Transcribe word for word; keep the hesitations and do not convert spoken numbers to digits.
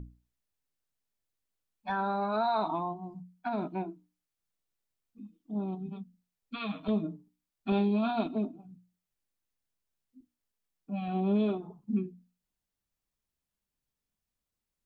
อ๋ออ๋ออืมอืมอืมอืมอืมอืมอืมอืมอืม